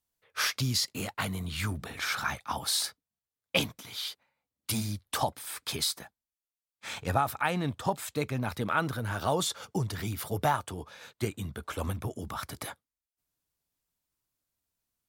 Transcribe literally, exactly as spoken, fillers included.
stieß er einen Jubelschrei aus. Endlich die Topfkiste. Er warf einen Topfdeckel nach dem anderen heraus und rief Roberto, der ihn beklommen beobachtete.